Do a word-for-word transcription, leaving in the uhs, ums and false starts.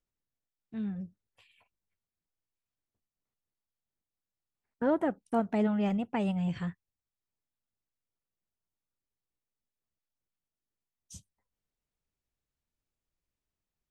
อืมแล้วแต่ตอนไปโรงเรียนนี่ไปยังไงคะ